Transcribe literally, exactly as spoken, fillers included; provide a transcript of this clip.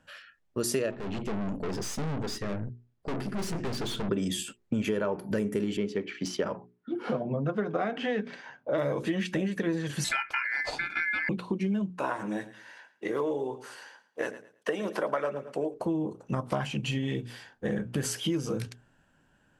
Você acredita em alguma coisa assim? Você, o que você pensa sobre isso, em geral, da inteligência artificial? Então, na verdade, uh, o que a gente tem de inteligência artificial é muito rudimentar, né? Eu é, tenho trabalhado um pouco na parte de é, pesquisa